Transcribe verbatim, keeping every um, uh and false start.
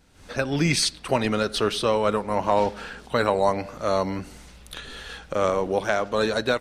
At least twenty minutes or so. I don't know how quite how long um, uh, we'll have, but I, I definitely